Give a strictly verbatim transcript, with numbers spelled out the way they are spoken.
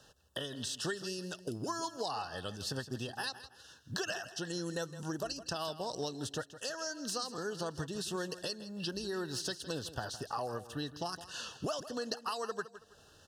and streaming worldwide on the Civic Media app. Good afternoon, everybody. Tom along with Mister Aaron Zommers, our producer and engineer. It is six minutes past the hour of three o'clock. Welcome into hour number